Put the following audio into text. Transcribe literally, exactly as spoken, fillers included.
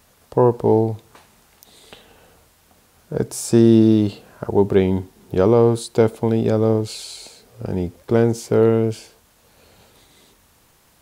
purple. Let's see, I will bring yellows, definitely yellows. Any cleansers?